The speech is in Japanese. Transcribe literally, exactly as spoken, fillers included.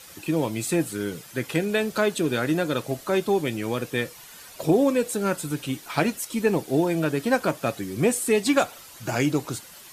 昨日は見せず、で、県連会長でありながら国会答弁に追われて、高熱が続き、張り付きでの応援ができなかったというメッセージが代読